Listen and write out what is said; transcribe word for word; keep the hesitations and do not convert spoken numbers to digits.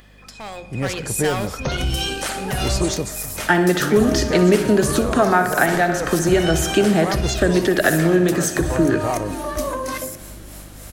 Ein mit Hund inmitten des Supermarkteingangs posierender Skinhead vermittelt ein mulmiges Gefühl.